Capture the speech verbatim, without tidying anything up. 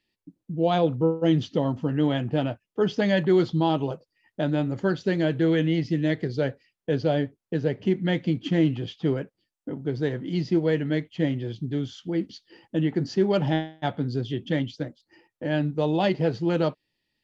wild brainstorm for a new antenna. First thing I do is model it. And then the first thing I do in EasyNet is I, is I, is I keep making changes to it, because they have easy way to make changes and do sweeps. And you can see what happens as you change things. And the light has lit up